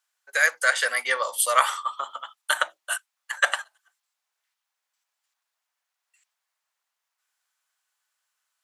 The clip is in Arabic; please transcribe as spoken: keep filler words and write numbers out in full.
تعبت عشان اجيبها بصراحة.